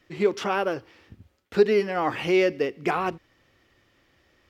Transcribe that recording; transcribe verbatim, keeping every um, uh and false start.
He'll try to put it in our head that God